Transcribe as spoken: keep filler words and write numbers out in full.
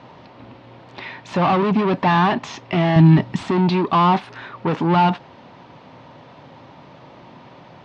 So I'll leave you with that and send you off with love.